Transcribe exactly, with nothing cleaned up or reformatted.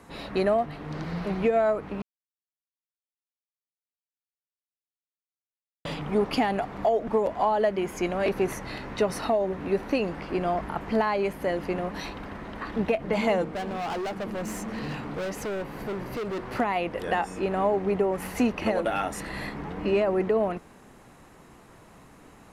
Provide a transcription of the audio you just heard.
You know, you're, you can outgrow all of this, you know, if it's just how you think, you know, apply yourself, you know, get the help. I know a lot of us were so filled with pride yes. that, you know, we don't seek help. Ask. Yeah, we don't.